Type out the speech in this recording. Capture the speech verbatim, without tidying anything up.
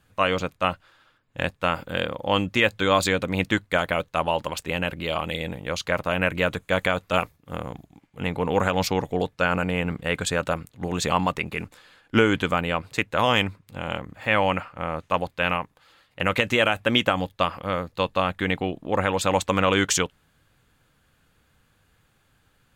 tajus, että, että on tiettyjä asioita, mihin tykkää käyttää valtavasti energiaa, niin jos kerta energiaa tykkää käyttää niin kuin urheilun suurkuluttajana, niin eikö sieltä luulisi ammatinkin löytyvän. Ja sitten hain H O:n tavoitteena, en oikein tiedä, että mitä, mutta tota, kyllä niin kuin urheiluselostaminen oli yksi juttu.